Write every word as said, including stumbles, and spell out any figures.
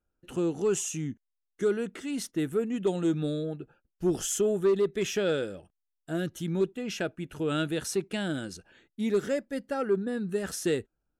être reçu que le Christ est venu dans le monde pour sauver les pécheurs. un Timothée chapitre un verset quinze. Il répéta le même verset